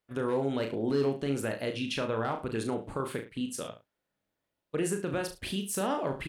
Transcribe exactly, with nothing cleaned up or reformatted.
their own like little things that edge each other out, but there's no perfect pizza. But is it the best pizza or